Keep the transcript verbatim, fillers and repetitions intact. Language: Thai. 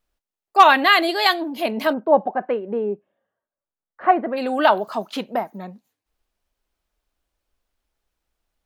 ก่อนหน้านี้ก็ยังเห็นทำตัวปกติดีใครจะไปรู้เหรอว่าเขาคิดแบบนั้น